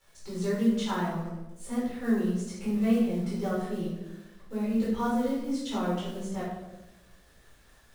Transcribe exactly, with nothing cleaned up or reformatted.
deserted child sent Hermes to convey him to Delphi, where he deposited his charge on the step.